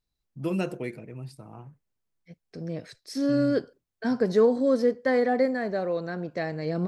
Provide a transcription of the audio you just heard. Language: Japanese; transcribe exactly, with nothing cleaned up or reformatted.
どんなとこ行かれました？えっとね、普うん。通、なんか情報絶対得られないだろうなみたいな山